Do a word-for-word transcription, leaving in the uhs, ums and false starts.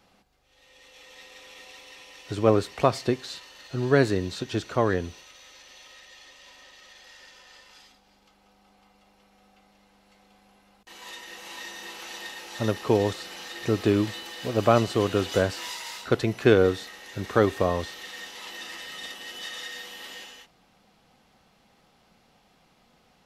as well as plastics and resin such as corian. And of course, it'll do what the bandsaw does best, cutting curves and profiles.